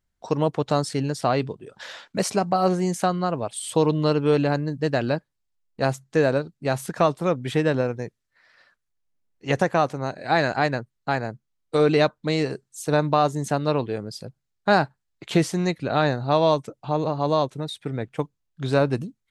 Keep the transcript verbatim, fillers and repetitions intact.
kurma potansiyeline sahip oluyor. Mesela bazı insanlar var. Sorunları böyle hani ne derler? Yas ne derler? Yastık altına bir şey derler hani yatak altına. Aynen aynen aynen. Öyle yapmayı seven bazı insanlar oluyor mesela. Ha, kesinlikle aynen. Hava altı, halı, halı altına süpürmek çok güzel dedin.